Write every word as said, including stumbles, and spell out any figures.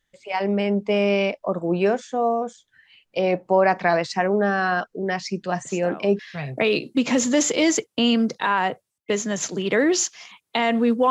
especialmente orgullosos eh, por atravesar una, una situación. So, right. right, because this is aimed at business leaders, and we want